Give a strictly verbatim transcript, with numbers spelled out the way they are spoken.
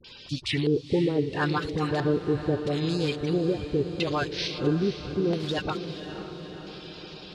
Titulé Hommage à Martin Garrett et sa famille, a été ouverte sur l'East Village à Paris.